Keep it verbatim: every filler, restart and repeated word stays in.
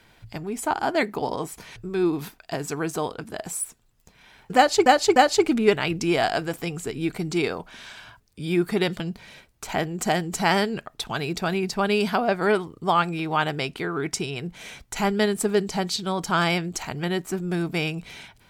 And we saw other goals move as a result of this. That should, that should, that should give you an idea of the things that you can do. You could implement ten, ten, ten, or twenty, twenty, twenty, however long you want to make your routine. ten minutes of intentional time, ten minutes of moving,